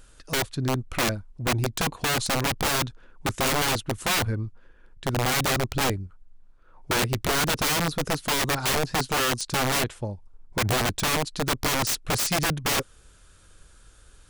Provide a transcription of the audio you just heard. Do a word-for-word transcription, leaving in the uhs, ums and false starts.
afternoon prayer when he took horse and repaired with the others before him to the Maidan plain, where he played at arms with his father and his lords till nightfall, when he returned to the palace preceded by